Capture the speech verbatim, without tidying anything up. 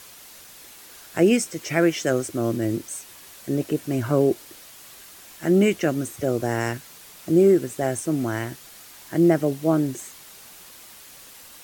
I used to cherish those moments, and they give me hope. I knew John was still there. I knew he was there somewhere, and never once